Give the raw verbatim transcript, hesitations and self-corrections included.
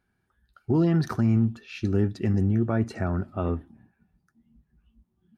Williams claimed she lived in the nearby town of